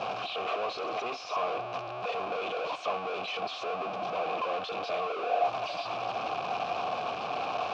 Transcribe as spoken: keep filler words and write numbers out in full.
It was at this time they made the foundations for the modern Argentine wall.